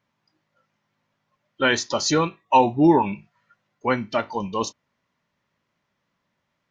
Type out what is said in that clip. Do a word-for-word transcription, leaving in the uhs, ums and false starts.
La estación Auburn cuenta con dos